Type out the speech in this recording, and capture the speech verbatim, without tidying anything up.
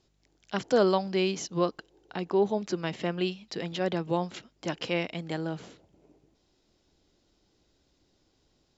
after a long day's work I go home to my family to enjoy their warmth their care and their love